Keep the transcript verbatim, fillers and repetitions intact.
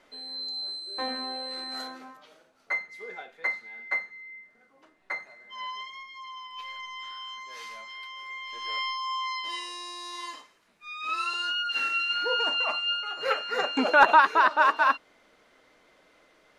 It's really high pitched, man. There you go. Good job. Ha ha ha ha!